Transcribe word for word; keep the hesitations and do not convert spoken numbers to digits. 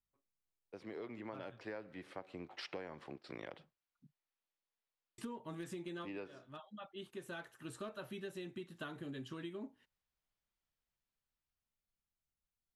dass mir irgendjemand okay. erklärt, wie fucking Steuern funktioniert. Du, und wir sind genau, das, warum habe ich gesagt, grüß Gott, auf Wiedersehen, bitte, danke und Entschuldigung.